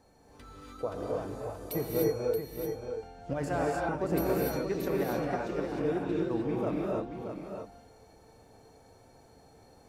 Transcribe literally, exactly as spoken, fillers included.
Quả quả tuyệt vời. Ngoài ra cũng có thể có trực tiếp trong nhà các chị các phụ nữ đồ mỹ phẩm.